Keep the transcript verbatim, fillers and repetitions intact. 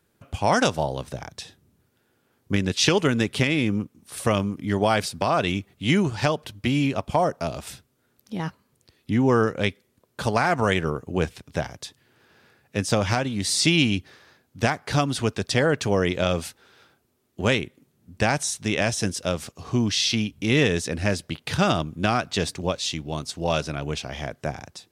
part of all of that. I mean, the children that came from your wife's body, you helped be a part of. Yeah. You were a collaborator with that. And so how do you see that comes with the territory of, wait, that's the essence of who she is and has become, not just what she once was, and I wish I had that.